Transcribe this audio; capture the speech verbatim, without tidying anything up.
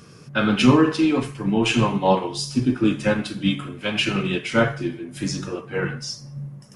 A majority of promotional models typically tend to be conventionally attractive in physical appearance.